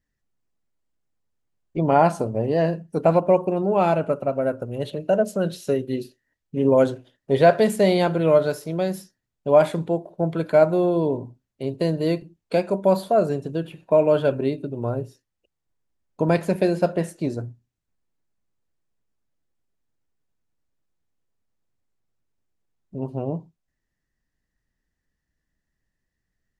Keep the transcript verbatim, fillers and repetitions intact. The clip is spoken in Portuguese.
Que massa, velho. É, eu tava procurando uma área para trabalhar também. Achei interessante isso aí de, de loja. Eu já pensei em abrir loja assim, mas eu acho um pouco complicado entender o que é que eu posso fazer, entendeu? Tipo, qual loja abrir e tudo mais. Como é que você fez essa pesquisa? Uhum.